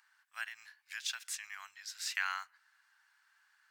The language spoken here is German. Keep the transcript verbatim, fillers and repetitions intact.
bei den Wirtschaftsjunioren dieses Jahr